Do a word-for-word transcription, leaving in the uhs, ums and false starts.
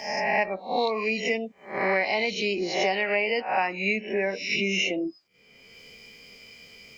have a core region where energy is generated by nuclear fusion.